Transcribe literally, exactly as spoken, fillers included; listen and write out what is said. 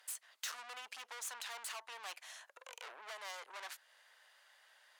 too many people sometimes helping, like when a when a